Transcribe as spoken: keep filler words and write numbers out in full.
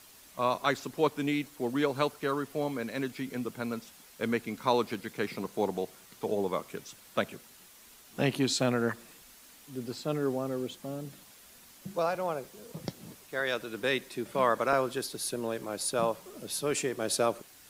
Uh, I support the need for real health care reform and energy independence and making college education affordable to all of our kids. Thank you. Thank you, Senator. Did the Senator want to respond? Well, I don't want to carry out the debate too far, but I will just assimilate myself, associate myself